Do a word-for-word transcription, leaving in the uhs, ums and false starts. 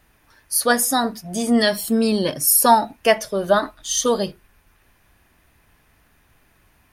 soixante-dix-neuf mille cent quatre-vingts Choré